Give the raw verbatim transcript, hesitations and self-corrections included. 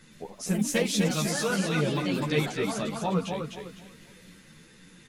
Sensations are certainly a lot of data psychology.